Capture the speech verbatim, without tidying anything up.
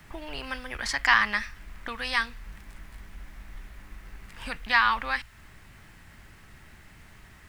พรุ่งนี้มันมาหยุดราชการนะรู้หรือยังหยุดยาวด้วย